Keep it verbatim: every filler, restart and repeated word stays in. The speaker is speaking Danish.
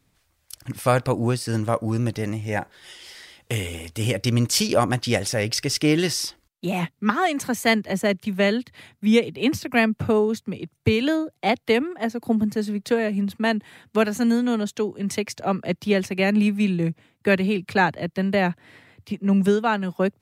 for et par uger siden var ude med denne her, øh, det her dementi om, at de altså ikke skal skilles. Ja, meget interessant, altså at de valgte via et Instagram-post med et billede af dem, altså kronprinsesse Victoria og hendes mand, hvor der så nedenunder stod en tekst om, at de altså gerne lige ville gøre det helt klart, at den der, de, nogle vedvarende rygter